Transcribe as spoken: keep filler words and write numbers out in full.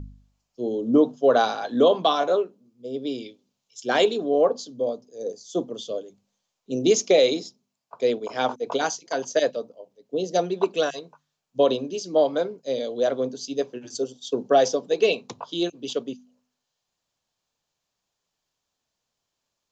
to look for a long barrel, maybe slightly worse, but uh, super solid. In this case, okay, we have the classical set of, of the Queen's Gambit decline, but in this moment, uh, we are going to see the first su surprise of the game. Here, Bishop B four.